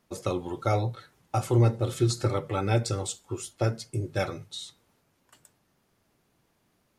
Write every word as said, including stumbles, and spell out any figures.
del brocal ha format perfils terraplenats en els costats interns.